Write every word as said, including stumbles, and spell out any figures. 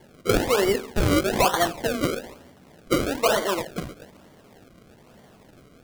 This is what I'm